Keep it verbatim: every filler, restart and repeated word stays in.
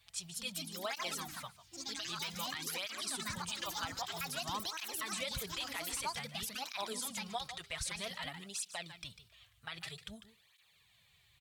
Activité du Noël des enfants. L'événement annuel qui se produit normalement en novembre a dû être décalé cette année en raison du manque de personnel à la municipalité. Malgré tout,